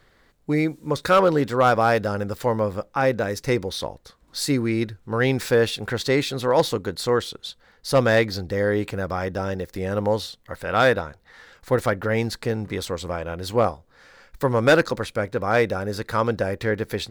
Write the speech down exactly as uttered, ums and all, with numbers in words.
We most commonly derive iodine in the form of iodized table salt. Seaweed, marine fish, and crustaceans are also good sources. Some eggs and dairy can have iodine if the animals are fed iodine. Fortified grains can be a source of iodine as well. From a medical perspective, iodine is a common dietary deficiency